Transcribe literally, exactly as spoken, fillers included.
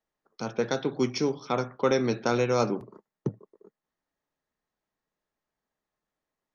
Tartekatu kutsu hardcore metaleroa du.